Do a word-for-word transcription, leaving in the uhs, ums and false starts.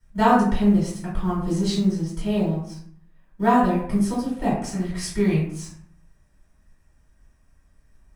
Thou dependest upon physicians' tales. Rather consult effects and experience.